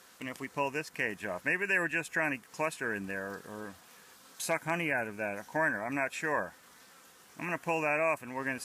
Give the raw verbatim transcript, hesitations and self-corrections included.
And if we pull this cage off, maybe they were just trying to cluster in there or suck honey out of that a corner. I'm not sure. I'm going to pull that off and we're going to